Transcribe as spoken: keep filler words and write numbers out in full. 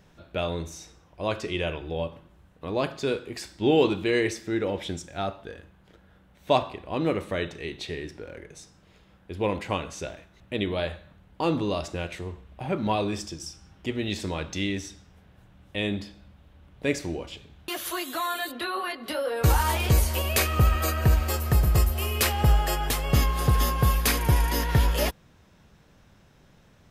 balance. I like to eat out a lot. I like to explore the various food options out there. Fuck it, I'm not afraid to eat cheeseburgers, is what I'm trying to say. Anyway, I'm The Last Natural. I hope my list has given you some ideas, and thanks for watching. If we're gonna do it, do it right.